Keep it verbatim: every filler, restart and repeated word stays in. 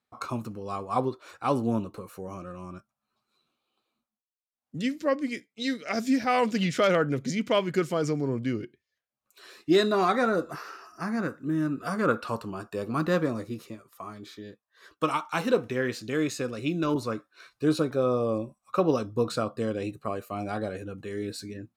comfortable I, I was I was willing to put four hundred on it. You probably get you. I feel, I don't think you tried hard enough because you probably could find someone who'll do it. Yeah, no, I gotta, I gotta, man, I gotta talk to my dad. My dad being like he can't find shit, but I, I hit up Darius. Darius said like he knows like there's like a, a couple like books out there that he could probably find. I gotta hit up Darius again.